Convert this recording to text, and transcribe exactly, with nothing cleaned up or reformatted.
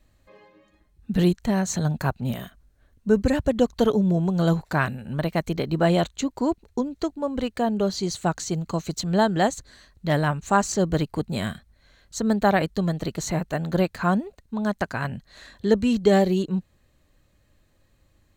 Berita selengkapnya. Beberapa dokter umum mengeluhkan mereka tidak dibayar cukup untuk memberikan dosis vaksin covid sembilan belas dalam fase berikutnya. Sementara itu, Menteri Kesehatan Greg Hunt mengatakan lebih dari